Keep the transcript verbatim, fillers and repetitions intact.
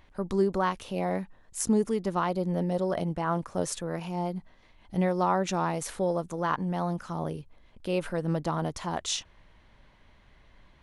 her blue-black hair smoothly divided in the middle and bound close to her head, and her large eyes full of the Latin melancholy gave her the Madonna touch.